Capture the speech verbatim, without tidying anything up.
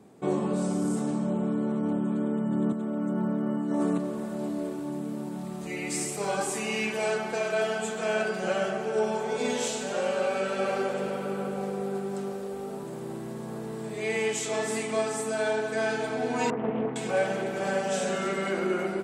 És az igaz lelked új megmenső.